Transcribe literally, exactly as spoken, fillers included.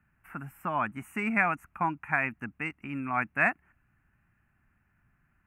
for the side. You see how it's concaved a bit in like that?